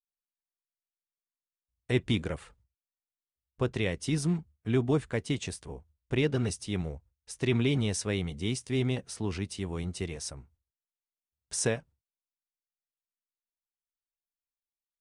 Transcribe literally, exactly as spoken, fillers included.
Эпиграф. Патриотизм, любовь к Отечеству, преданность ему, стремление своими действиями служить его интересам. Все.